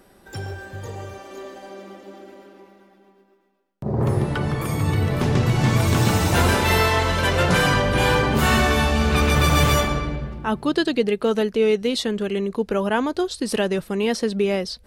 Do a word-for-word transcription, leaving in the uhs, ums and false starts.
Ακούτε το κεντρικό δελτίο ειδήσεων του ελληνικού προγράμματος της ραδιοφωνίας Ες Μπι Ες.